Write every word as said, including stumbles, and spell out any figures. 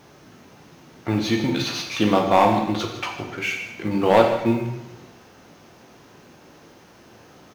Im Süden ist das Klima warm und subtropisch, im Norden